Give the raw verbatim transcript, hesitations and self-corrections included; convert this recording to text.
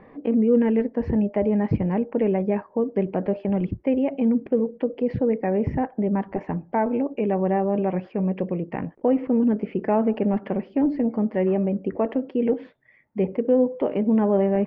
envió una alerta sanitaria nacional por el hallazgo del patógeno Listeria en un producto queso de cabeza de marca San Pablo, elaborado en la región metropolitana. Hoy fuimos notificados de que en nuestra región se encontrarían veinticuatro kilos de este producto en una bodega